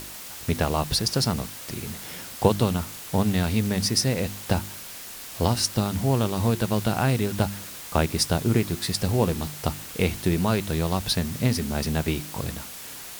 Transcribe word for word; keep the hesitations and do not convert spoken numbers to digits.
mitä lapsesta sanottiin. Kotona onnea himmensi se, että lastaan huolella hoitavalta äidiltä kaikista yrityksistä huolimatta ehtyi maito jo lapsen ensimmäisinä viikkoina.